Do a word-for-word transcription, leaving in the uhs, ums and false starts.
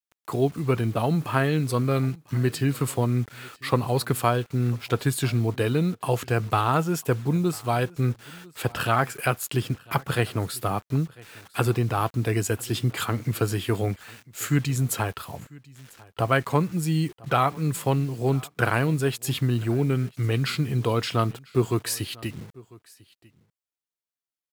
grob über den Daumen peilen, sondern mit Hilfe von schon ausgefeilten statistischen Modellen auf der Basis der bundesweiten vertragsärztlichen Abrechnungsdaten, also den Daten der gesetzlichen Krankenversicherung für diesen Zeitraum. Dabei konnten sie Daten von rund dreiundsechzig Millionen Menschen in Deutschland berücksichtigen.